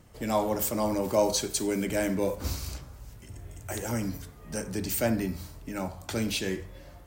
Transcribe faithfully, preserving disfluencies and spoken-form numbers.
You know, what a phenomenal goal to, to win the game. But, I, I mean, the, the defending, you know, clean sheet.